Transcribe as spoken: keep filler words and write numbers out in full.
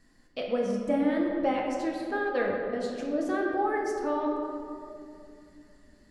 It was Dan Baxter's father, Miss Joyce Osborne's Tom.